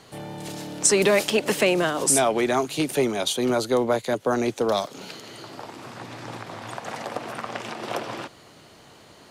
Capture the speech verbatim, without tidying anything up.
So you don't keep the females? No, we don't keep females. Females go back up underneath the rock.